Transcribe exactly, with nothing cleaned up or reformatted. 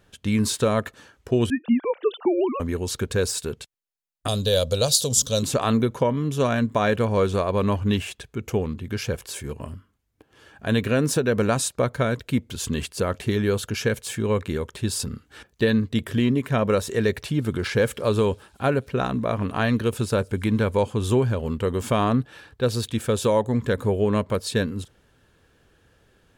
Dienstag positiv auf das Coronavirus getestet. An der Belastungsgrenze angekommen seien beide Häuser aber noch nicht, betonen die Geschäftsführer. Eine Grenze der Belastbarkeit gibt es nicht, sagt Helios-Geschäftsführer Georg Thyssen. Denn die Klinik habe das elektive Geschäft, also alle planbaren Eingriffe seit Beginn der Woche so heruntergefahren, dass es die Versorgung der Corona-Patienten